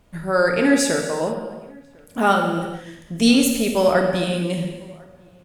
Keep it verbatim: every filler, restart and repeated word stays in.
her inner circle, um, these people are being